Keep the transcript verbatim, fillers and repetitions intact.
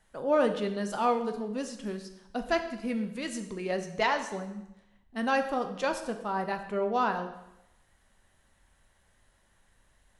origin as our little visitors affected him visibly as dazzling, and I felt justified after a while.